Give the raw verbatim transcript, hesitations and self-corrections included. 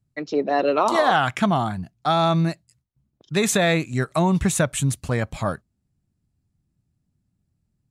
guarantee that at all. Yeah, come on. Um, they say your own perceptions play a part.